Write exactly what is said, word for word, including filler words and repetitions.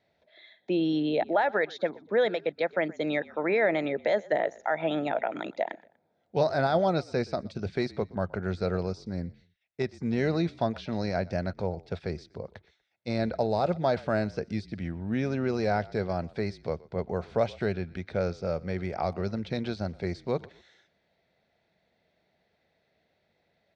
The leverage to really make a difference in your career and in your business are hanging out on LinkedIn. Well, and I want to say something to the Facebook marketers that are listening. It's nearly functionally identical to Facebook. And a lot of my friends that used to be really, really active on Facebook, but were frustrated because of maybe algorithm changes on Facebook,